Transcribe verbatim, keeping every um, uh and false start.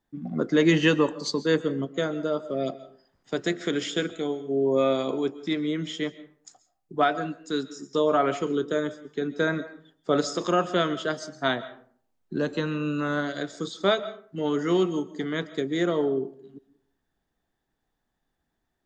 ما تلاقيش جدوى اقتصادية في المكان ده، ف... فتقفل الشركة و... والتيم يمشي، وبعدين تدور على شغل تاني في مكان تاني، فالاستقرار فيها مش أحسن حاجة. لكن الفوسفات موجود وبكميات كبيرة و...